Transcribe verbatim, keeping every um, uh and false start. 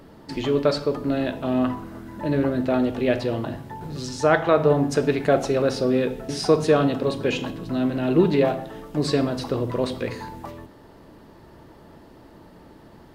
životaschopné a environmentálne priateľné. Základom certifikácie lesov je sociálne prospešné, to znamená, ľudia musia mať z toho prospech.